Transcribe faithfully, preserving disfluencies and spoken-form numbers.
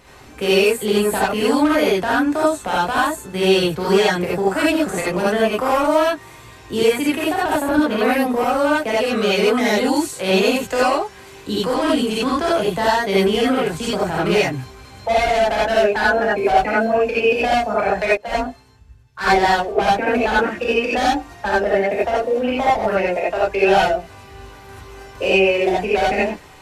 que es la incertidumbre de tantos papás de estudiantes jujeños que se encuentran en Córdoba y decir qué está pasando primero en Córdoba, que alguien me dé una luz en esto y cómo el instituto está atendiendo a los chicos también. Está atravesando una situación muy crítica con respecto a la ocupación de camas críticas, tanto en el sector público como en el sector privado. Eh, la situación